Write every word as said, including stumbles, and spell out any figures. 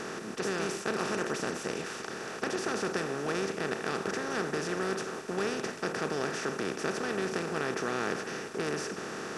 just be one hundred percent safe. I just noticed that they wait, and uh, particularly on busy roads, wait a couple extra beats. That's my new thing when I drive, is